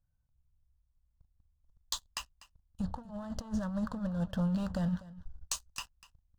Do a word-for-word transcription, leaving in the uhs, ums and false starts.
ikumi wantezamu ikumi notunga igana.